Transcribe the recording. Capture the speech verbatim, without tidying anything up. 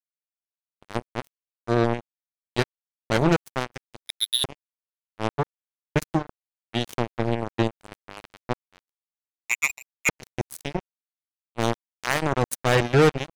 Bei hundertzweiundsiebzig wie ich schon vorhin erwähnt habe, ein oder zwei Learning